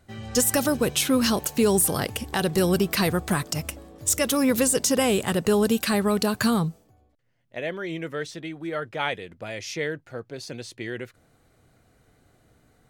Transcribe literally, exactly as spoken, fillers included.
Discover what true health feels like at Ability Chiropractic. Schedule your visit today at ability chiro dot com. At Emory University, we are guided by a shared purpose and a spirit of